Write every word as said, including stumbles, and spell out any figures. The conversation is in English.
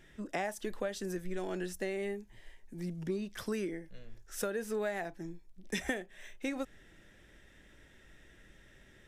Ask your questions if you don't understand. Be clear. Mm. So this is what happened. He was